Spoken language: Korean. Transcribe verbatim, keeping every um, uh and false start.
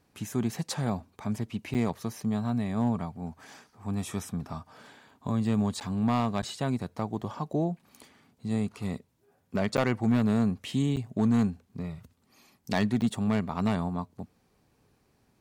빗소리 새쳐요. 밤새 비 피해 없었으면 하네요. 라고 보내주셨습니다. 어, 이제 뭐 장마가 시작이 됐다고도 하고, 이제 이렇게 날짜를 보면은 비 오는, 네, 날들이 정말 많아요. 막 뭐